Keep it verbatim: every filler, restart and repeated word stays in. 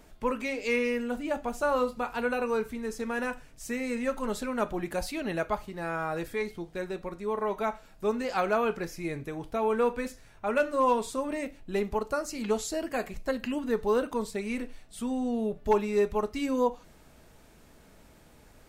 Porque en los días pasados, a lo largo del fin de semana, se dio a conocer una publicación en la página de Facebook del Deportivo Roca, donde hablaba el presidente Gustavo López, hablando sobre la importancia y lo cerca que está el club de poder conseguir su polideportivo.